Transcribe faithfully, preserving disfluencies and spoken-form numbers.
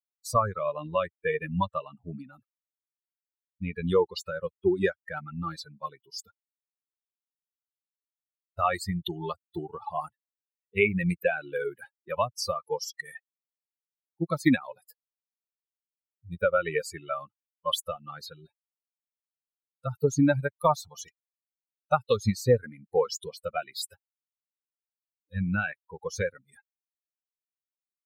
sairaalan laitteiden matalan huminan. Niiden joukosta erottuu iäkkäämmän naisen valitusta. Taisin tulla turhaan. Ei ne mitään löydä, ja vatsaa koskee. Kuka sinä olet? Mitä väliä sillä on, vastaan naiselle. Tahtoisin nähdä kasvosi. Tahtoisin sermin pois tuosta välistä. En näe koko sermiä.